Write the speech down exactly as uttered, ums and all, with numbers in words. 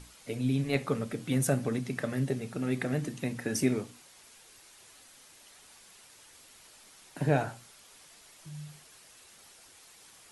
en línea con lo que piensan políticamente ni económicamente, tienen que decirlo. Ajá.